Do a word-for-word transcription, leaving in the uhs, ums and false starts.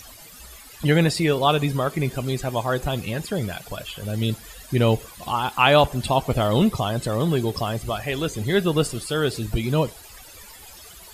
you're going to see a lot of these marketing companies have a hard time answering that question. I mean, you know, I, I often talk with our own clients, our own legal clients about, hey, listen, here's a list of services, but you know what?